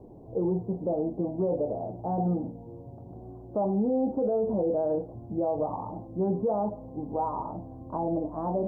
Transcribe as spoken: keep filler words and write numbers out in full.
It was just very derivative. And from me to those haters, you're wrong. You're just wrong. I am an avid